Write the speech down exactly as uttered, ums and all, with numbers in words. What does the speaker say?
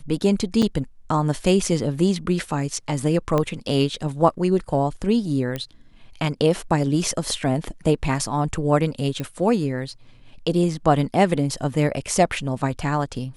begin to deepen on the faces of these Briefites as they approach an age of what we would call three years, and if by lease of strength they pass on toward an age of four years, it is but an evidence of their exceptional vitality.